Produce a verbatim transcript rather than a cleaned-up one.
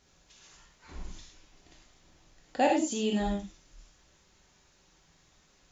корзина